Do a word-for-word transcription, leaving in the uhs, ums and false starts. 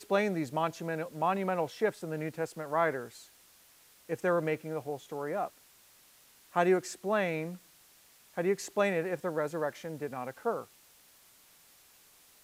explain these monumental, monumental shifts in the New Testament writers if they were making the whole story up? How do you explain, how do you explain it if the resurrection did not occur?